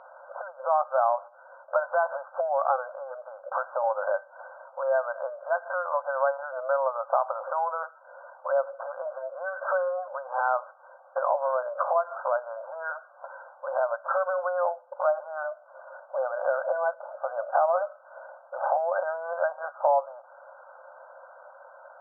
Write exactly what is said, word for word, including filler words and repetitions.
two exhaust valves, but it's actually four on an E M D per cylinder head. We have an injector located right here in the middle of the top of the cylinder. We have two engine gear train. We have an overriding clutch right in here. We have a turbine wheel right here. We have an air inlet for the impeller. This whole area right here is called the